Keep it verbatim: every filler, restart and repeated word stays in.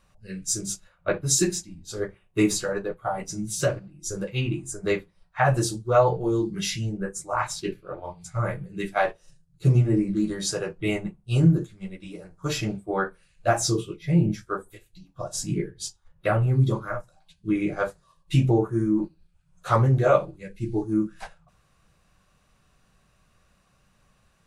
and since like the sixties, or they've started their prides in the seventies and the eighties, and they've had this well-oiled machine that's lasted for a long time, and they've had community leaders that have been in the community and pushing for that social change for fifty plus years. Down here, we don't have that. We have people who come and go. We have people who